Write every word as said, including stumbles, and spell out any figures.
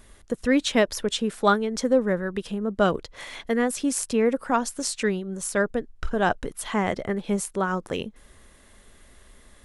The three chips which he flung into the river became a boat, and as he steered across the stream, the serpent put up its head and hissed loudly.